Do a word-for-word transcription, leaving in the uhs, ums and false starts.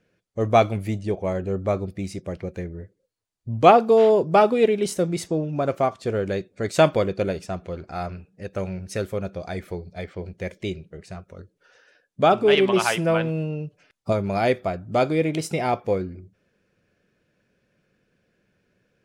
or bagong video card or bagong P C part, whatever. Bago bago i-release ng mismong manufacturer, like for example, ito lang example, um itong cellphone na to, iPhone, iPhone thirteen for example. Bago Ay, i-release ng oh, mga iPad, bago i-release ni Apple,